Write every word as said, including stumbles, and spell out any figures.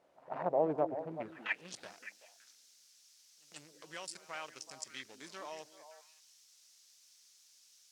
I have all these opportunities. What is that? And we also cry out of a sense of evil. These are all